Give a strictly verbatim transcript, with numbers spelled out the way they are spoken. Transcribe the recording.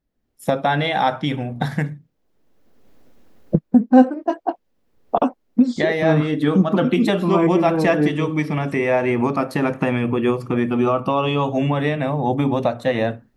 सताने आती हूँ। क्या यार, ये जोक मतलब टीचर्स लोग बहुत अच्छे अच्छे जोक भी सुनाते हैं यार, ये बहुत अच्छे लगता है मेरे को जोक्स कभी कभी। और तो और ये होमवर्क है ना, वो भी बहुत अच्छा है यार।